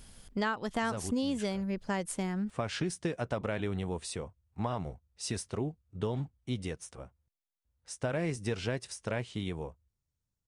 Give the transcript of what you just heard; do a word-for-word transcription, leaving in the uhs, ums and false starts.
Not without sneezing, replied Sam. Фашисты отобрали у него все: маму, сестру, дом и детство. Стараясь держать в страхе его,